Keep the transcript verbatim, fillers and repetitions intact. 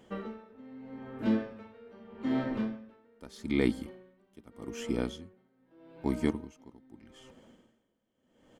Τα συλλέγει και τα παρουσιάζει ο Γιώργος Κοροπούλης.